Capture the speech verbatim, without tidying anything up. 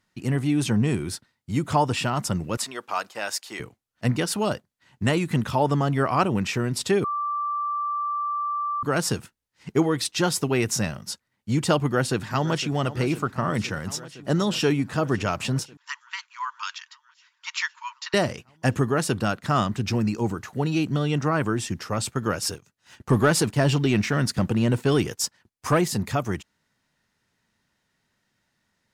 interviews or news, you call the shots on what's in your podcast queue. And guess what? Now you can call them on your auto insurance too. Progressive. It works just the way it sounds. You tell Progressive how much you want to pay for car insurance, and they'll show you coverage options that fit your budget. Get your quote today at Progressive dot com to join the over twenty-eight million drivers who trust Progressive. Progressive Casualty Insurance Company and Affiliates. Price and coverage.